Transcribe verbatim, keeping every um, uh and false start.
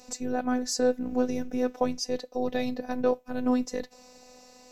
to let my servant William be appointed, ordained, and, and anointed.